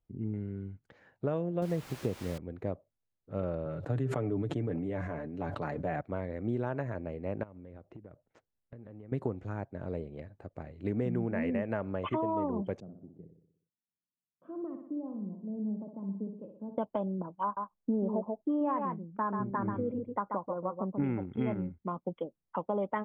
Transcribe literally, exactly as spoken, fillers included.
อืมแล้วแล้วในภูเก็ตเนี่ยเหมือนกับเอ่อเท่าที่ฟังดูเมื่อกี้เหมือนมีอาหารหลากหลายแบบมากเลยมีร้านอาหารไหนแนะนำไหมครับที่แบบอันอันเนี้ยไม่ควรพลาดนะอะไรอย่างเงี้ยถ้าไปหรือเมอืนูไหนมแนะนำไหมที่ถ้าเป็นเมนูประจำภูเก็ตถ้ามาเที่ยวเนี่ยเมนูประจำภูเก็ตก็จะเป็นแบบว่าหมี่ฮกเกี้ยนตามอืมอืมตามชื่อที่ตักบอกเลยว่าคนอืมภูเก็ตอืมมาภูเก็ตเขาก็เลยตั้ง